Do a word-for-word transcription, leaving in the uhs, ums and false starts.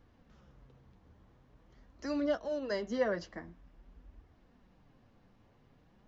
ты у меня умная девочка